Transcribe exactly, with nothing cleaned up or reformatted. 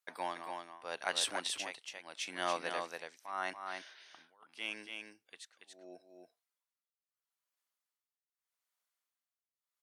going on, but I just wanted to check and let you know that everything's fine. I'm working. It's cool.